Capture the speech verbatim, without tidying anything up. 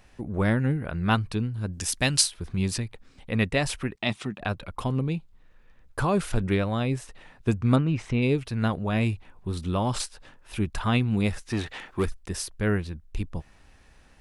Werner and Manton had dispensed with music in a desperate effort at economy. Kauf had realised that money saved in that way was lost through time wasted with dispirited people.